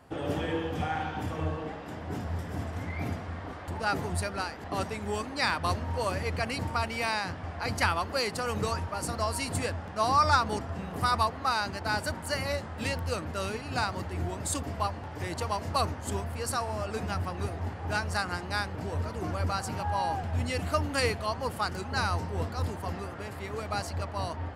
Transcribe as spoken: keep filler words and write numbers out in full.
Chúng ta cùng xem lại ở tình huống nhả bóng của Ekanik Pania. Anh trả bóng về cho đồng đội và sau đó di chuyển. Đó là một pha bóng mà người ta rất dễ liên tưởng tới là một tình huống sụp bóng để cho bóng bổng xuống phía sau lưng hàng phòng ngự, hàng dàn hàng ngang của các thủ u hai ba Singapore. Tuy nhiên không hề có một phản ứng nào của các thủ phòng ngự bên phía u hai ba Singapore.